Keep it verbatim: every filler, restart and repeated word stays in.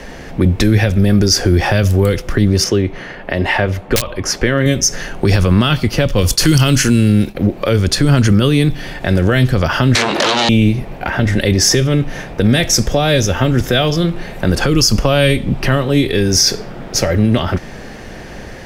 We do have members who have worked previously and have got experience. We have a market cap of two hundred, over two hundred million, and the rank of one hundred eighty, one hundred eighty-seven. The max supply is one hundred thousand, and the total supply currently is, sorry, not one hundred.